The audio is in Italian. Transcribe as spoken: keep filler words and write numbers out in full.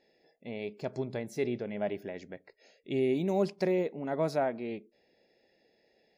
eh, che appunto ha inserito nei vari flashback. E inoltre una cosa che